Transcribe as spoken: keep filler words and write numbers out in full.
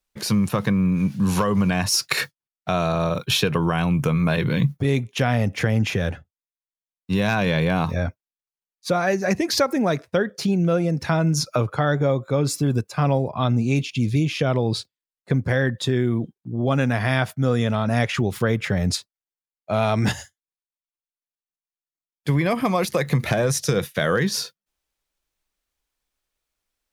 some fucking Romanesque uh, shit around them, maybe. Big, giant train shed. Yeah, yeah, yeah. Yeah. So I, I think something like thirteen million tons of cargo goes through the tunnel on the H G V shuttles compared to one and a half million on actual freight trains. Um, Do we know how much that compares to ferries?